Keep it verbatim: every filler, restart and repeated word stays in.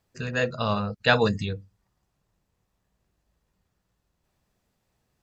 तो लगता है, अ, क्या बोलती हो?